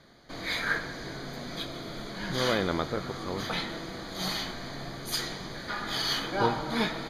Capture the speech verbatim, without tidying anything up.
No vayan a matar, por favor.